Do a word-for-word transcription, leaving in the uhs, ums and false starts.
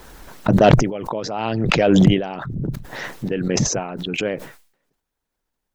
a darti qualcosa anche al di là del messaggio, cioè